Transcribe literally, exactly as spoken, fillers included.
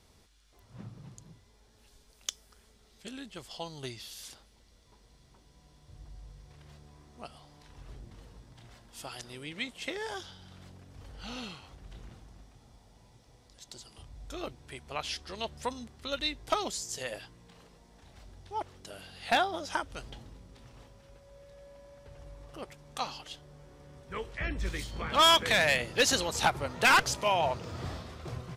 Village of Honleith. Well, finally we reach here. This doesn't look good. People are strung up from bloody posts here. What the hell has happened? Good God. No end to these black Okay, things. This is what's happened. Darkspawn!